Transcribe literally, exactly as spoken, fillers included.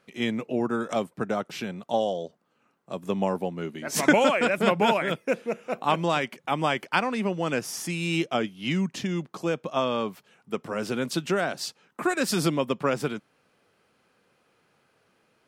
in order of production all of the Marvel movies. That's my boy. That's my boy. I'm like, I'm like, I don't even want to see a YouTube clip of the president's address, criticism of the president.